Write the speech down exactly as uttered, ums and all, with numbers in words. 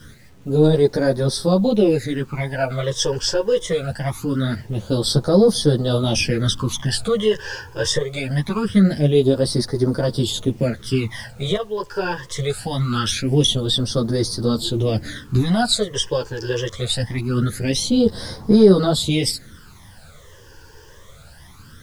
Говорит Радио Свобода, в эфире программа «Лицом к событию». Микрофона Михаил Соколов. Сегодня в нашей московской студии Сергей Митрохин, лидер Российской демократической партии «Яблоко». Телефон наш восемь восемьсот двести двадцать два двенадцать, бесплатный для жителей всех регионов России. И у нас есть